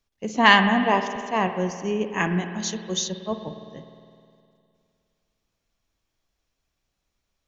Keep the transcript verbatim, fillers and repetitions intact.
پسر من رفته سربازی، عمه آش پشت پا پخته.